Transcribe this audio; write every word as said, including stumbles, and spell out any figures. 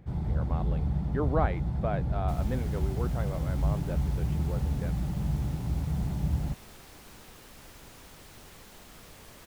Hair modeling. You're right, but uh, a minute ago we were talking about my mom's episode. She wasn't deaf.